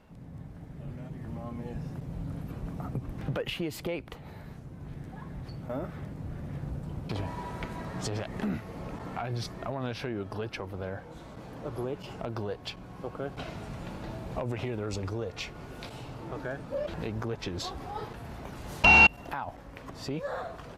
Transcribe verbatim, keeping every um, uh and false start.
I don't know who your mom is. But she escaped. Huh? I just, I wanted to show you a glitch over there. A glitch? A glitch. Okay. Over here, there's a glitch. Okay. It glitches. Ow. See?